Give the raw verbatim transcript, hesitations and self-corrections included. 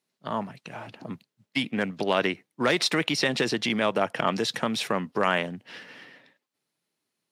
Oh my God, I'm beaten and bloody. Writes to Ricky Sanchez at gmail dot com. This comes from Brian.